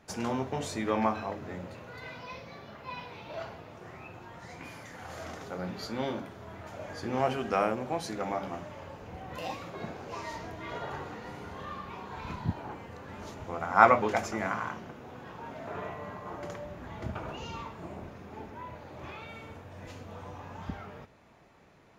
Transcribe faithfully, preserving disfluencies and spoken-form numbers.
Senão eu não consigo amarrar o dente. Tá vendo? Se não, se não ajudar, eu não consigo amarrar. Agora abra a boca assim. Ah.